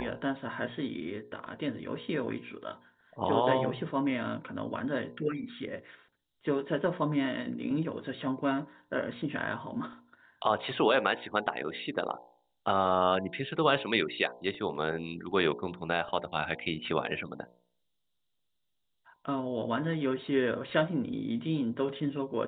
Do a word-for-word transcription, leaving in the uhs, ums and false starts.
但是还是以打电子游戏为主的，就在游哦，戏方面可能玩的多一些。就在这方面，您有这相关呃兴趣爱好吗？啊，其实我也蛮喜欢打游戏的啦。呃，你平时都玩什么游戏啊？也许我们如果有共同的爱好的话，还可以一起玩什么的。呃，我玩的游戏，我相信你一定都听说过。